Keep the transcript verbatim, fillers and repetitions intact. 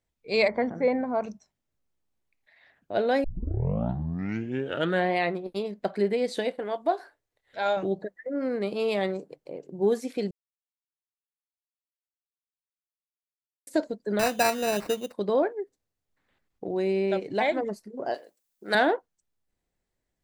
ايه اكلت ايه النهارده؟ والله انا يعني ايه تقليديه شويه في المطبخ. اه. وكمان ايه يعني جوزي في البيت. لسه كنت النهارده عامله شوربه خضار طب ولحمه حلو. مسلوقه. نعم.